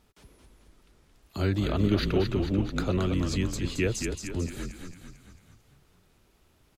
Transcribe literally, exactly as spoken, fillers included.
All die angestaute Wut kanalisiert sich jetzt und